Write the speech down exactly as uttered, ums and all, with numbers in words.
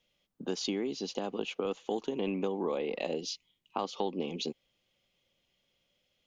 The series established both Fulton and Milroy as household names in the area.